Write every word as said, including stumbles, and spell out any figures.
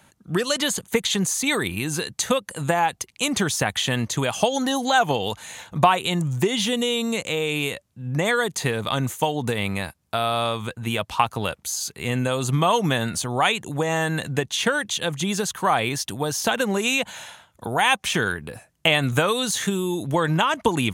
Religious fiction series took that intersection to a whole new level by envisioning a narrative unfolding of the apocalypse in those moments right when the Church of Jesus Christ was suddenly raptured. And those who were not believers